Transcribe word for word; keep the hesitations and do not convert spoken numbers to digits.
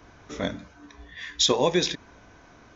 friend. So obviously